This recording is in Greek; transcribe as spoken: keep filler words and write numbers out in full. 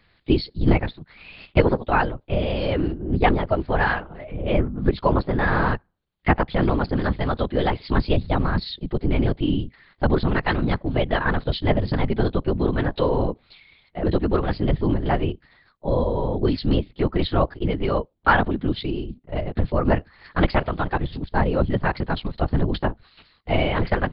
της γυναίκας του. Εγώ θα πω το άλλο. Ε, για μια ακόμη φορά ε, βρισκόμαστε να καταπιανόμαστε με ένα θέμα το οποίο ελάχιστη σημασία έχει για μας, υπό την έννοια ότι θα μπορούσαμε να κάνουμε μια κουβέντα αν αυτό συνέβαινε σε ένα επίπεδο το οποίο μπορούμε να το, με το οποίο μπορούμε να συνδεθούμε. Δηλαδή, ο Will Smith και ο Chris Rock είναι δύο πάρα πολύ πλούσιοι ε, performer. Ανεξάρτητα από το αν κάποιος τους γουστάρει ή όχι, δεν θα εξετάσουμε αυτό, αυτό είναι γούστα. Ε, ανεξάρτητα